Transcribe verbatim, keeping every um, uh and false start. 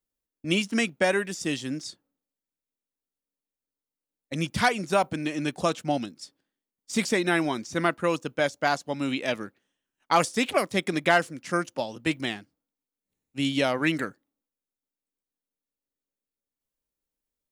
needs to make better decisions, and he tightens up in the in the clutch moments. six eight nine one, Semi-Pro is the best basketball movie ever. I was thinking about taking the guy from Church Ball, the big man, the uh, ringer.